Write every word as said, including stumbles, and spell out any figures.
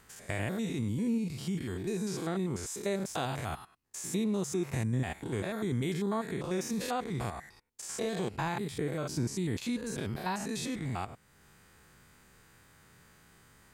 Every new here is run with Stamps dot com. Seamlessly connect with every major marketplace and shopping cart. Schedule package pickups and see your cheapest and fastest shipping options.